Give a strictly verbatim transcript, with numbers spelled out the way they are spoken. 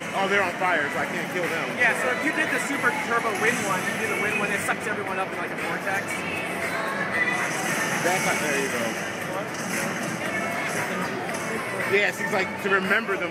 Oh, they're on fire, so I can't kill them. Yeah, so if you did the super turbo wind one, you do the wind one, it sucks everyone up in like a vortex. That's not, there you go. What? Yeah, it seems like to remember them.